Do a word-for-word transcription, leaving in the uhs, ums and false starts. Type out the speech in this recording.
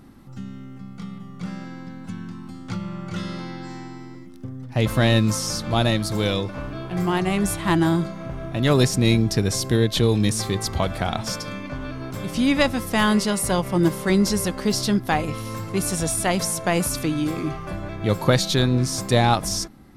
Hey friends, my name's Will. And my name's Hannah. And you're listening to the Spiritual Misfits podcast. If you've ever found yourself on the fringes of Christian faith, this is a safe space for you. Your questions, doubts,